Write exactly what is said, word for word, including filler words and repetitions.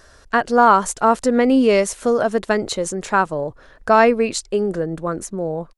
At last, after many years full of adventures and travel, Guy reached England once more.